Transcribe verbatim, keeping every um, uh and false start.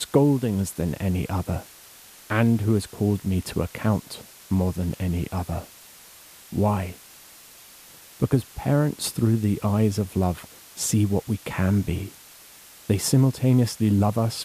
scoldings than any other, and who has called me to account more than any other. Why? Because parents through the eyes of love see what we can be. They simultaneously love us